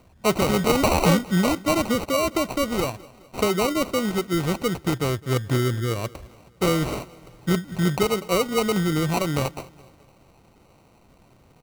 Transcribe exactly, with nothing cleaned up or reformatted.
According to new set of historical trivia. So one of the things that resistance people would do in Europe is you'd, you'd get an old woman who knew how to knit,